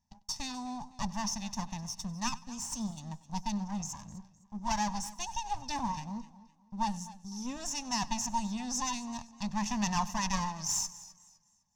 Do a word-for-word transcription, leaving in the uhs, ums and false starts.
two adversity tokens to not be seen within reason, what I was thinking of doing was using that, basically using Grisham and Alfredo's